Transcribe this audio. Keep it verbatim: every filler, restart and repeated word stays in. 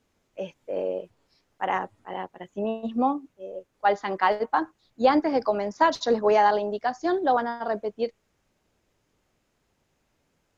este, para, para, para sí mismo, eh, cuál Sankalpa, y antes de comenzar yo les voy a dar la indicación, lo van a repetir